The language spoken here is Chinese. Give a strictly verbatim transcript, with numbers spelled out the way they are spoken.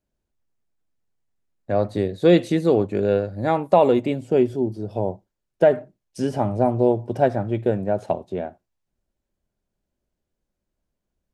了解。所以其实我觉得，好像到了一定岁数之后，在职场上都不太想去跟人家吵架。